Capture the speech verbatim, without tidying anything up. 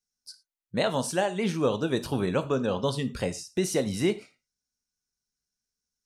Mais avant cela, les joueurs devaient trouver leur bonheur dans une presse spécialisée